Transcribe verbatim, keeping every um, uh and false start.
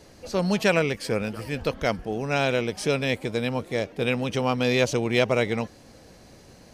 Son muchas las lecciones en distintos campos. Una de las lecciones es que tenemos que tener mucho más medidas de seguridad para que no